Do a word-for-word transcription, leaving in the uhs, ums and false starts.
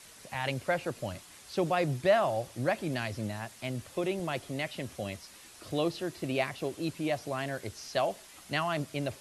adding pressure point. So by Bell recognizing that and putting my connection points closer to the actual E P S liner itself, now I'm in the